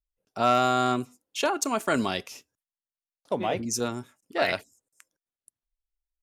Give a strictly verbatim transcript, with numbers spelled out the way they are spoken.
Um, shout out to my friend Mike. Oh, Yeah, Mike. he's uh, yeah, Mike.